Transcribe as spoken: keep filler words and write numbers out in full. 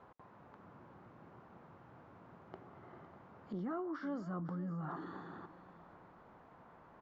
Я уже забыла.